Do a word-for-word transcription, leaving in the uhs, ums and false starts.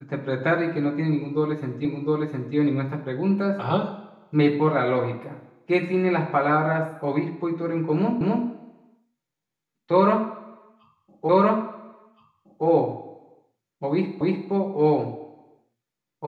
interpretar y que no tiene ningún doble sentido, ningún doble sentido ninguna de estas preguntas, Ajá. me voy por la lógica. ¿Qué tienen las palabras obispo y toro en común? Toro, oro, o. Obispo, obispo, o.